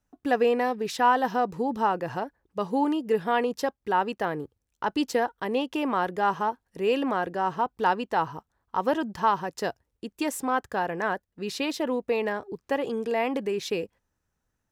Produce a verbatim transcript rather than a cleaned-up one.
हिमप्लवेन विशालः भूभागः, बहूनि गृहाणि च प्लावितानि, अपि च अनेके मार्गाः, रेलमार्गाः प्लाविताः, अवरुद्धाः च इत्यस्मात् कारणात् विशेषरूपेण उत्तर इङ्ग्लैण्ड् देशे